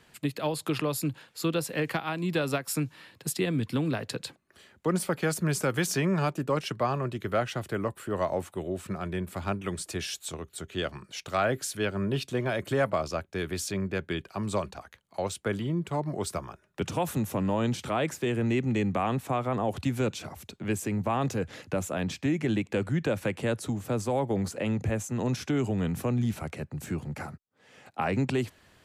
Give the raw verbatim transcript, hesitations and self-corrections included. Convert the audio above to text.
nicht ausgeschlossen, so das L K A Niedersachsen, das die Ermittlung leitet. Bundesverkehrsminister Wissing hat die Deutsche Bahn und die Gewerkschaft der Lokführer aufgerufen, an den Verhandlungstisch zurückzukehren. Streiks wären nicht länger erklärbar, sagte Wissing der Bild am Sonntag. Aus Berlin Torben Ostermann. Betroffen von neuen Streiks wäre neben den Bahnfahrern auch die Wirtschaft. Wissing warnte, dass ein stillgelegter Güterverkehr zu Versorgungsengpässen und Störungen von Lieferketten führen kann. Eigentlich